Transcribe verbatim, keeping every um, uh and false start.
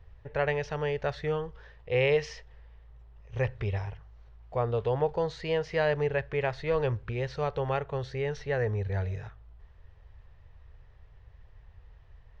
entrar en esa meditación es respirar. Cuando tomo conciencia de mi respiración, empiezo a tomar conciencia de mi realidad.